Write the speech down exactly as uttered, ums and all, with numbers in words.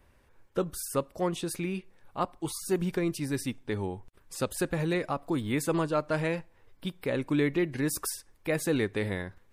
तब सबकॉन्शियसली आप उससे भी कई चीजें सीखते हो। सबसे पहले आपको यह समझ आता है कि कैलकुलेटेड रिस्क्स कैसे लेते हैं।